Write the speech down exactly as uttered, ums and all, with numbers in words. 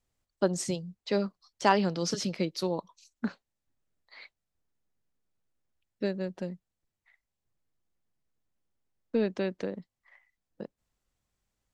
分心，就家里很多事情可以做。对对对对对对对，